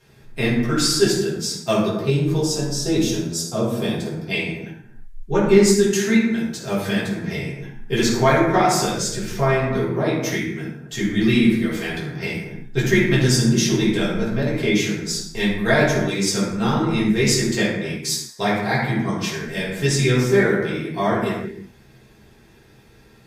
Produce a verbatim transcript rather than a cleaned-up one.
and persistence of the painful sensations of phantom pain. What is the treatment of phantom pain? It is quite a process to find the right treatment to relieve your phantom pain. The treatment is initially done with medications and gradually some non-invasive techniques like acupuncture and physiotherapy are in